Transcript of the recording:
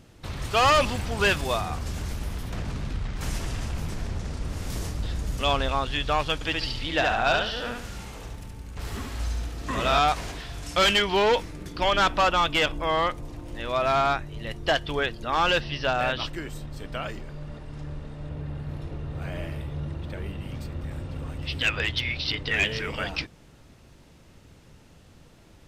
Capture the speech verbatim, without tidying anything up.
Comme vous pouvez voir. Là on est rendu dans un petit village. Voilà. Un nouveau qu'on n'a pas dans Guerre un. Et voilà, il est tatoué dans le visage. Hey Marcus, c'est taille. Ouais, je t'avais dit que c'était un furacu. Je t'avais dit que c'était un furacu.